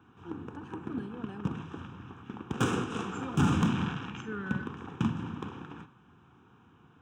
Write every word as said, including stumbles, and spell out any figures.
嗯，但是不能用来玩。不是用来玩，是